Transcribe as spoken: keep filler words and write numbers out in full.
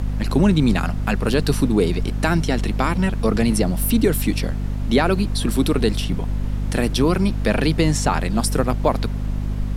Nel Comune di Milano, al progetto Foodwave e tanti altri partner, organizziamo Feed Your Future, dialoghi sul futuro del cibo. Tre giorni per ripensare il nostro rapporto